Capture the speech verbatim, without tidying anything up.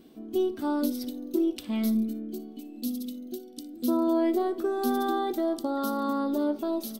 because we can. For the good of all of us,